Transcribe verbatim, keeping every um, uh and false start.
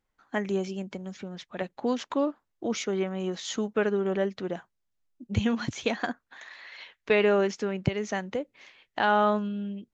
Al día siguiente nos fuimos para Cusco. Uy, oye, me dio súper duro la altura. Demasiado. Pero estuvo interesante.